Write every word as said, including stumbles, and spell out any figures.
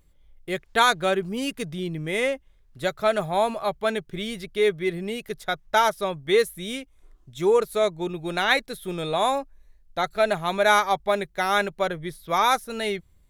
एकटा गर्मीक दिनमे जखन हम अपन फ्रिजकेँ बिढ़नीक छत्तासँ बेसी जोरसँ गुनगुनाइत सुनलहुँ तखन हमरा अपन कान पर विश्वास नहि भेल।